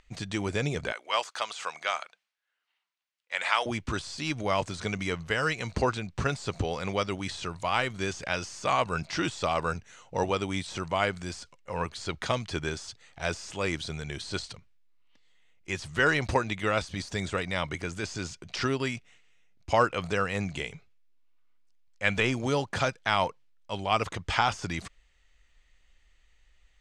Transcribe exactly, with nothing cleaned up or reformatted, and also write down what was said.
to do with any of that. Wealth comes from God. And how we perceive wealth is going to be a very important principle in whether we survive this as sovereign, true sovereign, or whether we survive this or succumb to this as slaves in the new system. It's very important to grasp these things right now because this is truly part of their end game. And they will cut out a lot of capacity